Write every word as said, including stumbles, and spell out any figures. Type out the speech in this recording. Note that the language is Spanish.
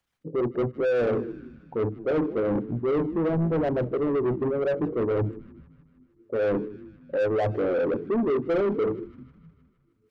porque se conteste. Yo estoy dando la materia de diseño gráfico dos, que es la que le estudio y todo eso.